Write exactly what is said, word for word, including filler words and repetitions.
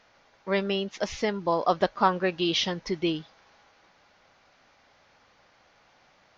remains a symbol of the congregation today.